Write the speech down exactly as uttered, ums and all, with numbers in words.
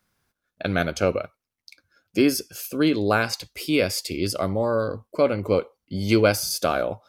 and Manitoba. These three last P S Ts are more quote-unquote U S style,